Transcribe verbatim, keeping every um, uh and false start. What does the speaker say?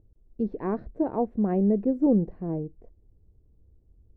Ich achte auf meine Gesundheit.